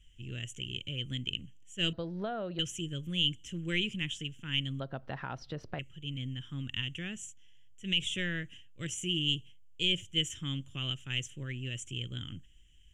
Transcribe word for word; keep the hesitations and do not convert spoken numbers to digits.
U S D A lending. So below, you'll see the link to where you can actually find and look up the house just by putting in the home address to make sure or see if this home qualifies for a U S D A loan.